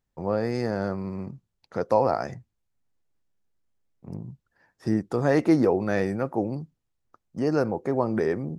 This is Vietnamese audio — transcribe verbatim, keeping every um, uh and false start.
với um, khởi tố lại. Ừ. Thì tôi thấy cái vụ này nó cũng dấy lên một cái quan điểm